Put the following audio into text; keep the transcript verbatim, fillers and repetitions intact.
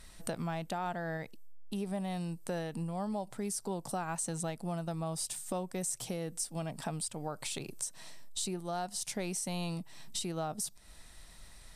that my daughter, even in the normal preschool class, is like one of the most focused kids when it comes to worksheets. She loves tracing. She loves